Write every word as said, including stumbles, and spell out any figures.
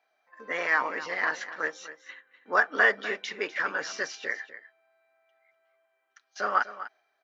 they always asked was, what led you to become a sister? So